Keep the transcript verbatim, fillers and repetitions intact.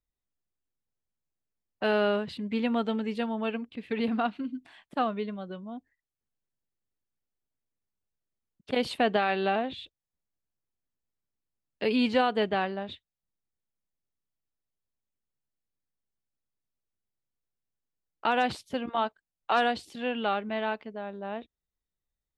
Ee, şimdi bilim adamı diyeceğim, umarım küfür yemem. Tamam, bilim adamı. Keşfederler, e, icat ederler. Araştırmak, araştırırlar, merak ederler.